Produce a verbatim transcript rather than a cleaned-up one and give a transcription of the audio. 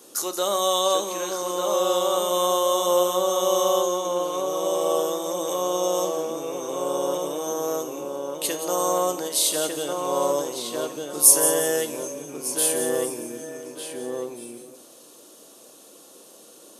خدا که نان شب ما حسین شد